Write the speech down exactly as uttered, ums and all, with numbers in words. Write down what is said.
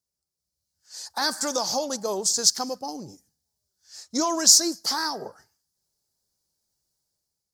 after the Holy Ghost has come upon you. You'll receive power.